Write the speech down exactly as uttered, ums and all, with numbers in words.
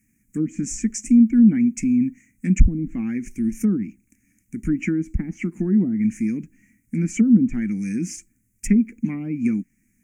verses sixteen through nineteen and twenty-five through thirty. The preacher is Pastor Corey Wagenfield, and the sermon title is Take My Yoke.